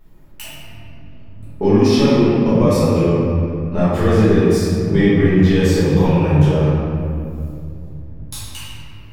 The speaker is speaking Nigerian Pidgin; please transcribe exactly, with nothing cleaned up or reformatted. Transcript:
Olusegun Obasanjo na president wey bring G S M come Naija.